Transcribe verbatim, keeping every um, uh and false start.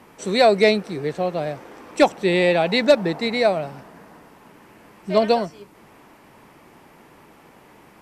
主要研究的所在啊，足济啦，你捌袂得了啦，拢总。